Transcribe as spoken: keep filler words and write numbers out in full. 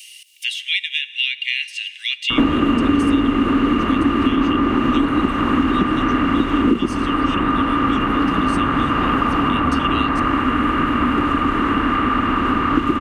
The Swain Event Podcast is brought to you by the Tennessee Department of Transportation. There are one hundred million pieces of litter on our beautiful Tennessee roadways and T DOT's